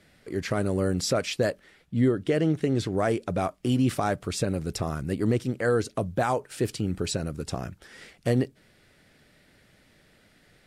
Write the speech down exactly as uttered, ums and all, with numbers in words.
you're trying to learn such that you're getting things right about eighty-five percent of the time, that you're making errors about fifteen percent of the time. And